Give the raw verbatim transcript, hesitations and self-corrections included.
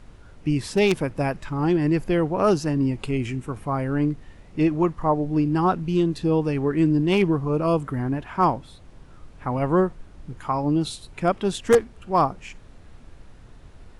be safe at that time, and if there was any occasion for firing, it would probably not be until they were in the neighborhood of Granite House. However, the colonists kept a strict watch